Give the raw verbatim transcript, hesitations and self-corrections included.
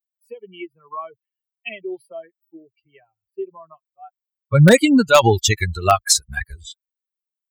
seven years in a row, and also for Kia. See you tomorrow night. Bye. When making the double chicken deluxe at Macca's,